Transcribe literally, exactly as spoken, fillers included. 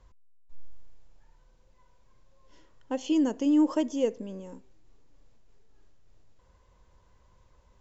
афина ты не уходи от меня